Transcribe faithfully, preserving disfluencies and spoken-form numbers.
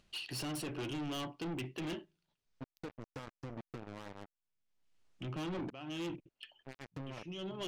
Lisans yapıyordun. Ne yaptın? Bitti mi? Lisansını bitirdim aynen. Kanka ben hani düşünüyorum ama